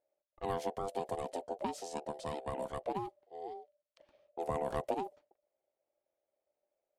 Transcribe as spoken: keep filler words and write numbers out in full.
Alors je pense bien qu'on a tout compris, si c'est comme ça, il va le rappeler. Il va le rappeler.